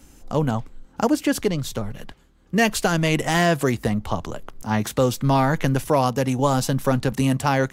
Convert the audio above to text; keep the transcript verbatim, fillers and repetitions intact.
Oh no, I was just getting started. Next, I made everything public. I exposed Mark and the fraud that he was in front of the entire